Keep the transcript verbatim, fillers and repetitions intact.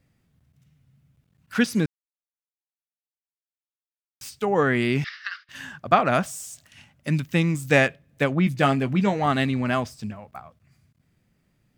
Christmas story about us and the things that, that we've done that we don't want anyone else to know about.